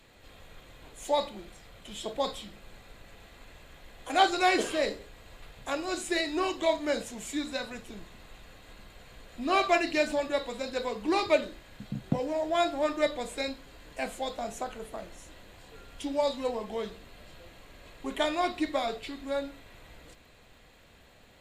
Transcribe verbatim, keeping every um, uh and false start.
forthwith to support you. And that's what I say. I'm not saying no government fulfills everything. Nobody gets one hundred percent effort globally, but we want one hundred percent effort and sacrifice towards where we're going. We cannot keep our children